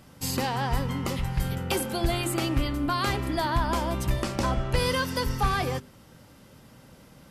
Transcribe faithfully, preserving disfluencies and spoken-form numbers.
Is blazing in my blood, a bit of the fire.